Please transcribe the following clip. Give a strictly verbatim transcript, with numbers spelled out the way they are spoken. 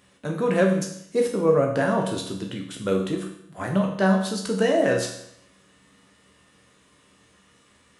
And good heavens, if there were a doubt as to the Duke's motive, why not doubts as to theirs?